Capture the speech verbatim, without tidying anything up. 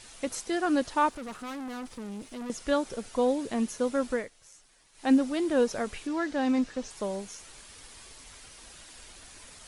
It stood on the top of a high mountain and is built of gold and silver bricks, and the windows are pure diamond crystals.